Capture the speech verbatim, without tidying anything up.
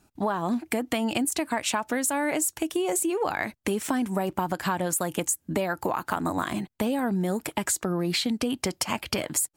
Well, good thing Instacart shoppers are as picky as you are. They find ripe avocados like it's their guac on the line. They are milk expiration date detectives.